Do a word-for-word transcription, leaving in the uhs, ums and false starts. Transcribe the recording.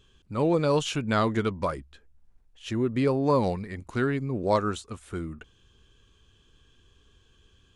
No one else should now get a bite. She would be alone in clearing the waters of food.